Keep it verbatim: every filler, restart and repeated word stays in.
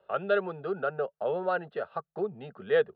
అందరి ముందు నన్ను అవమానించే హక్కు నీకు లేదు.